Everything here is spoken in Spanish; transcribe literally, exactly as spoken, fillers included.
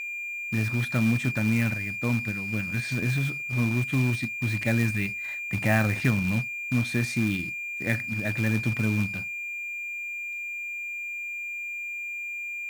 les gusta mucho también el reggaetón, pero bueno, esos, esos son gustos musi- musicales de, de cada región, ¿no? No sé si ac- aclaré tu pregunta.